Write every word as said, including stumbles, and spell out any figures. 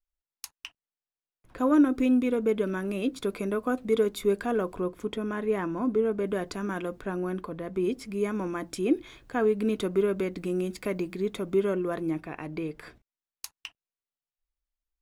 Kawuono piny biro bedo mang'ich to kendo koth biro chwe ka lokruok futo mar yamo biro bedo atamalo prang'wen kod abich gi yamo matin ka wigni to biro bet gi ng'ich ka digri to biro lwar nyaka adek.